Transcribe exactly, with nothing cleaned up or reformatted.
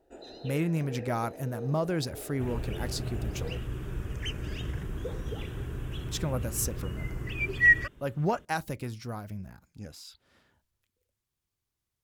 made in the image of God, and that mothers at free will can execute their children. Just gonna let that sit for a minute. Like, what ethic is driving that? Yes.